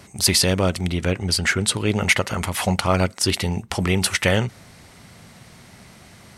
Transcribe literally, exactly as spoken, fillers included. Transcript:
sich selber die Welt ein bisschen schön zu reden, anstatt einfach frontal halt sich den Problemen zu stellen.